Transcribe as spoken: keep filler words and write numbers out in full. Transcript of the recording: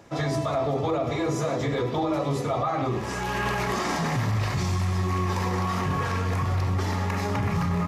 Para a doutora Mesa, diretora dos trabalhos.